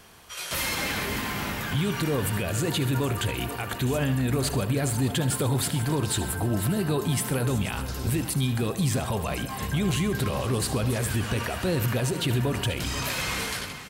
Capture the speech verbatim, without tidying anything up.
Jutro w Gazecie Wyborczej. Aktualny rozkład jazdy częstochowskich dworców Głównego i Stradomia. Wytnij go i zachowaj. Już jutro rozkład jazdy P K P w Gazecie Wyborczej.